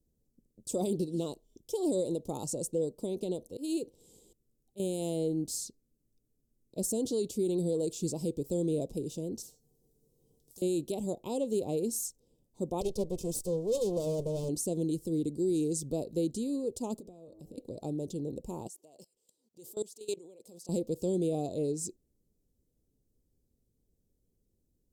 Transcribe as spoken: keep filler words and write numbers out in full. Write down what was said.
trying to not kill her in the process. They're cranking up the heat and essentially treating her like she's a hypothermia patient. They get her out of the ice. Her body temperature is still really low at around seventy-three degrees, but they do talk about, I think what I mentioned in the past, that the first aid when it comes to hypothermia is